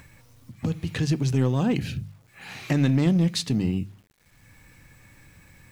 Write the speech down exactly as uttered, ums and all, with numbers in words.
but because it was their life. And the man next to me